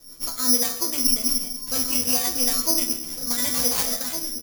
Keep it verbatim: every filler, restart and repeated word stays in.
आम लाखों में भी नहीं है, बल्कि रियाज लाखों में भी मानक